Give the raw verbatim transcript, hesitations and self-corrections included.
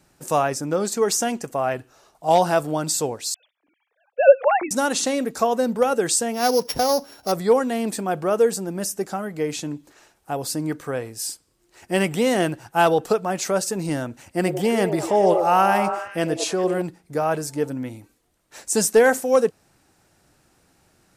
and those who are sanctified all have one source. He's not ashamed to call them brothers, saying, I will tell of your name to my brothers in the midst of the congregation. I will sing your praise. And again, I will put my trust in him. And again, behold, I and the children God has given me. Since therefore the